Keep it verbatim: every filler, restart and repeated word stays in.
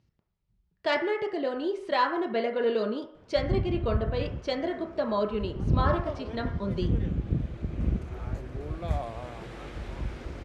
కర్ణాటకలోని శ్రావణబెళగొళలోని చంద్రగిరి కొండపై చంద్రగుప్త మౌర్యుని స్మారక చిహ్నం ఉంది.